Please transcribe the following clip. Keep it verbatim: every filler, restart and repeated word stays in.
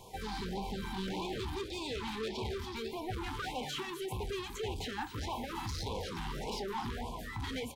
chooses to be a teacher, and it's